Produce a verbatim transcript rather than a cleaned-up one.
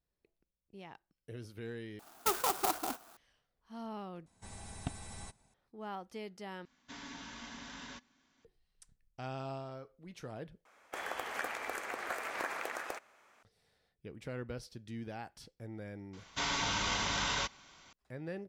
Yeah. It was very... Oh. Well, did... Um... Uh, we tried. Yeah, we tried our best to do that, and then... And then